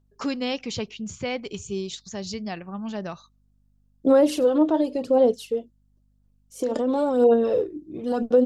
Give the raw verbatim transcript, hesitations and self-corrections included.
connaît, que chacune s'aide et c'est, je trouve ça génial, vraiment j'adore. Ouais, je suis vraiment pareil que toi là-dessus. C'est vraiment euh, la bonne